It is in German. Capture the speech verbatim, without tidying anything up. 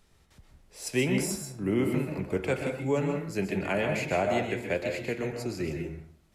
Sphinx, Löwen und Götterfiguren sind in allen Stadien der Fertigstellung zu sehen.